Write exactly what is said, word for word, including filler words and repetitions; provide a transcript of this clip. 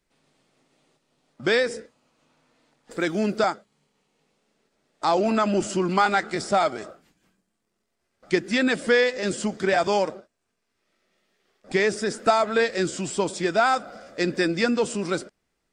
¿Ves? Pregunta a una musulmana que sabe, que tiene fe en su Creador, que es estable en su sociedad, entendiendo sus responsabilidades.